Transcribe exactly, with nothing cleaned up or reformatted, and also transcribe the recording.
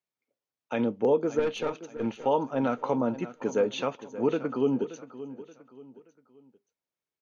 Eine Bohrgesellschaft in Form einer Kommanditgesellschaft wurde gegründet.